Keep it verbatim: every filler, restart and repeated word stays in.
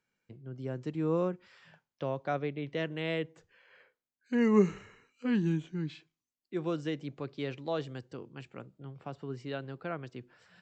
no dia anterior, toca a ver na internet. Eu, ai Jesus. Eu vou dizer tipo aqui as lojas, mas, tô, mas pronto, não faço publicidade nem o caralho, mas tipo,